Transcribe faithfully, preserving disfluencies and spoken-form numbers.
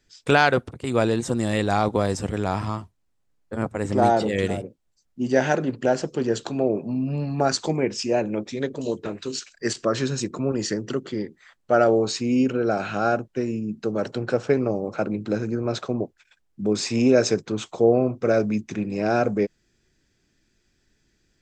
Claro, porque igual el sonido del agua, eso relaja, me parece muy Claro, chévere. claro. Y ya Jardín Plaza, pues ya es como mm, más comercial, no tiene como tantos espacios así como Unicentro que para vos ir, relajarte y tomarte un café, no, Jardín Plaza ya es más como vos ir, hacer tus compras, vitrinear, ver.